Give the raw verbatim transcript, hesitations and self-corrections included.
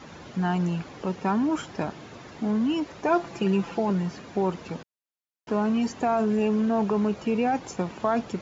на них, потому что у них так телефон испортил, что они стали много матеряться, факи